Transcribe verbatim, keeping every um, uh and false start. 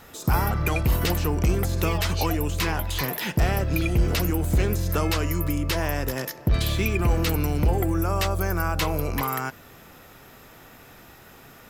I don't want your Insta or your Snapchat. Add me on your Finsta where you be bad at. She don't want no more love and I don't mind.